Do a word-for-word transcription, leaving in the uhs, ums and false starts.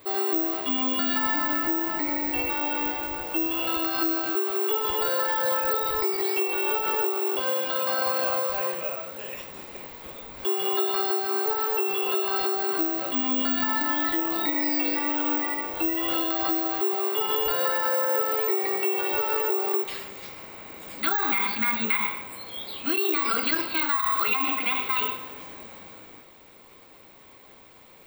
無理なご乗車はおやめください。